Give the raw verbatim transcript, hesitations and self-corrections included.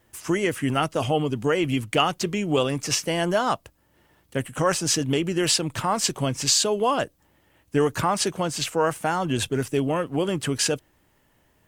free, if you're not the home of the brave, you've got to be willing to stand up. Doctor Carson said maybe there's some consequences. So what? There were consequences for our founders, but if they weren't willing to accept